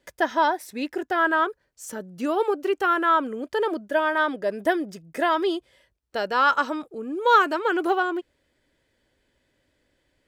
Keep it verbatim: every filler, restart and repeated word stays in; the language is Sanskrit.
ब्याङ्क्तः स्वीकृतानां सद्यो मुद्रितानां नूतनमुद्राणां गन्धं जिघ्रामि तदा अहम् उन्मादम् अनुभवामि।